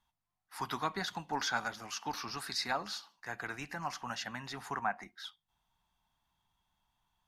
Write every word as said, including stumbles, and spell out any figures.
Fotocòpies compulsades dels cursos oficials que acrediten els coneixements informàtics.